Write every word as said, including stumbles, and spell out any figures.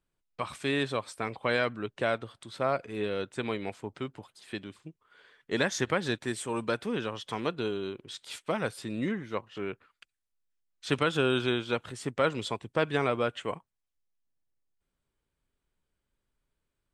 parfait, genre c'était incroyable, le cadre, tout ça, et euh, tu sais, moi il m'en faut peu pour kiffer de fou. Et là, je sais pas, j'étais sur le bateau et genre j'étais en mode, euh, je kiffe pas là, c'est nul, genre je, je sais pas, je, je- j'appréciais pas, je me sentais pas bien là-bas, tu vois.